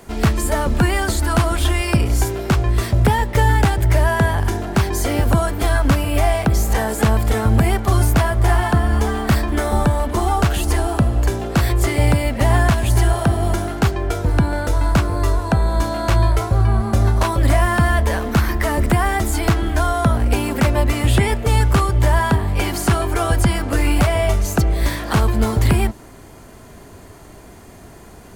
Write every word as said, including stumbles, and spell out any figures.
Забыл, что жизнь так коротка. Сегодня мы есть, а завтра мы пустота. Но Бог ждет, тебя ждет. Он рядом, когда темно, и время бежит никуда, и все вроде бы есть, а внутри